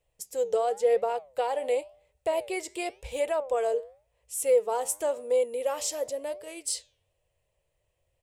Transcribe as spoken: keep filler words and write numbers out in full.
वस्तु दऽ जयबाक कारणे पैकेजकेँ फेरय पड़ल से वास्तवमे निराशाजनक अछि।